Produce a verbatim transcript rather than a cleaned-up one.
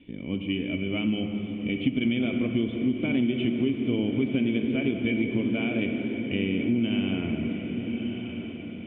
Oggi avevamo, eh, ci premeva proprio sfruttare invece questo, questo anniversario per ricordare eh, una